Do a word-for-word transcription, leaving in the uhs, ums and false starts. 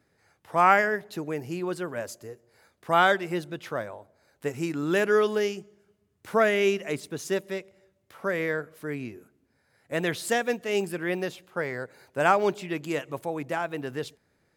prior to when he was arrested, prior to his betrayal, that he literally prayed a specific prayer for you. And there's seven things that are in this prayer that I want you to get before we dive into this.